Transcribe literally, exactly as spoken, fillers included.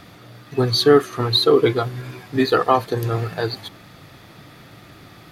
When served from a soda gun, these are often known as